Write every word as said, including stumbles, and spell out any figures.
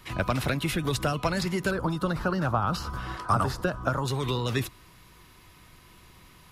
Pan František Dostál, pane řediteli, oni to nechali na vás, ano. Abyste rozhodl vy v